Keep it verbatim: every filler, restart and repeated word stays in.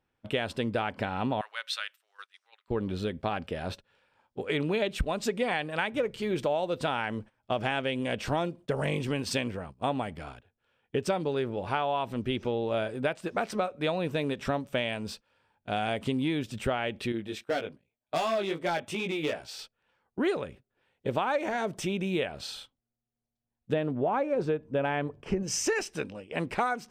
podcasting dot com, our website for the World According to Zig podcast, in which, once again, and I get accused all the time of having a Trump derangement syndrome. Oh, my God. It's unbelievable how often people, uh, that's the, that's about the only thing that Trump fans uh, can use to try to discredit me. Oh, you've got T D S. Really? If I have T D S, then why is it that I'm consistently and constantly